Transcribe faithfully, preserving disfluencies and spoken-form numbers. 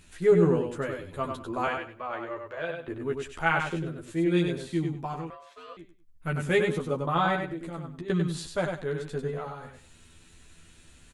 funeral tray comes gliding by your bed, in which passion and feeling assume bodily shape, and things of the mind become dim spectres to the eye.